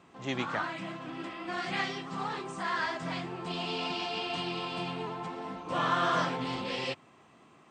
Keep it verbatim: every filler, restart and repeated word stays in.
ജീവിക്കാം.